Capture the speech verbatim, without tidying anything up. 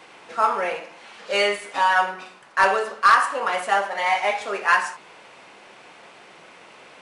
Comrade is, um, I was asking myself, and I actually asked